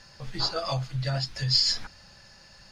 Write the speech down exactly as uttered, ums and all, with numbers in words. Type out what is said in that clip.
Officer of Justice.